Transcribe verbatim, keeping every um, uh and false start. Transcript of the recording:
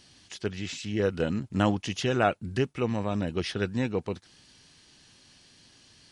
czterdzieści jeden nauczyciela dyplomowanego, średniego pod